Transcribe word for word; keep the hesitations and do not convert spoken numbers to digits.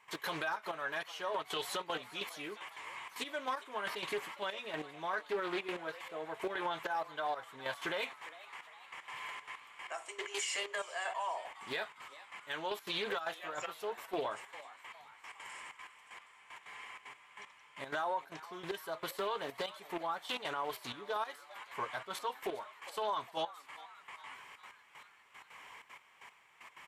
to come back on our next show until somebody beats you. Steve and Mark, I want to thank you for playing, and Mark, you are leaving with over forty-one thousand dollars from yesterday. Nothing to be ashamed of at all. Yep. And we'll see you guys for episode four. And that will conclude this episode, and thank you for watching, and I will see you guys for episode four. So long, folks.